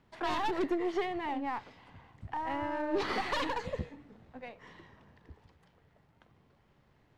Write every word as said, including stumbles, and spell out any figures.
vraag moeten verzinnen. Ja. Um. Oké. Okay.